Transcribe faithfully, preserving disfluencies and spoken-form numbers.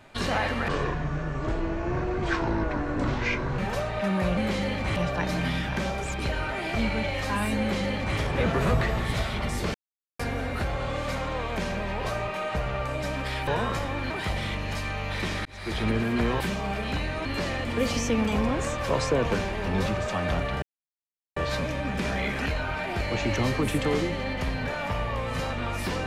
Sorry, I'm ready. I'm ready to fight my battles. You would find me. Hey, Brooke. What's your name in New York? What did you say your name was? Frost there, but I need you to find out something over here. Was she drunk when she told you?